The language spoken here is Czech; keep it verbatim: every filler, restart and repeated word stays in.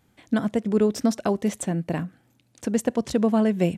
No a teď budoucnost Autis centra. Co byste potřebovali vy?